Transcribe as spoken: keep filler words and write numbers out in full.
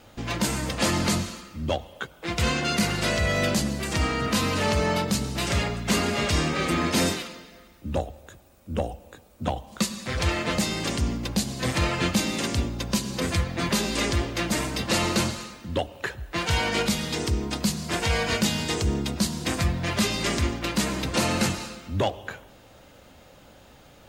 Doc. Doc, doc, doc. Doc. Doc.